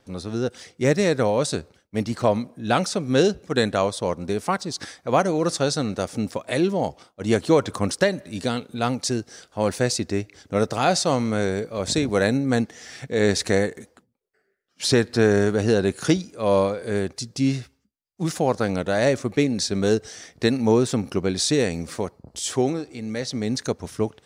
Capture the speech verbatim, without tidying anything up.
og så videre. Ja, det er det også, men de kom langsomt med på den dagsorden. Det er faktisk, der var det otteogtresserne, der for alvor, og de har gjort det konstant i gang, lang tid, har holdt fast i det. Når det drejer sig om øh, at se, hvordan man øh, skal sætte, øh, hvad hedder det, krig og øh, de, de udfordringer, der er i forbindelse med den måde, som globaliseringen får tvunget en masse mennesker på flugt,